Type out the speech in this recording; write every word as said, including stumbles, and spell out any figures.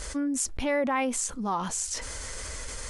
Paradise Lost.